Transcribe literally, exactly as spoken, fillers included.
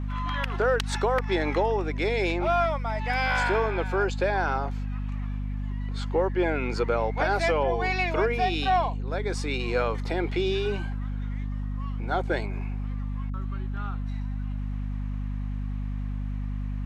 Third Scorpion goal of the game. Oh my God! Still in the first half. Scorpions of El Paso three, Legacy of Tempe nothing.